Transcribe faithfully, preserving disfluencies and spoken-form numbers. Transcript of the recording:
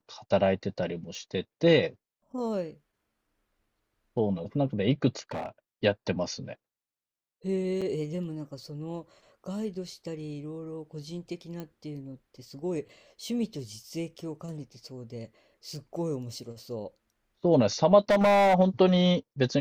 働いてたりもしてて、はい。そうなんです。なんかね、いくつかやってますね。へえ、え、でもなんかそのガイドしたりいろいろ個人的なっていうのってすごい趣味と実益を兼ねてそうですっごい面白そそうなんです。たまたま本当に別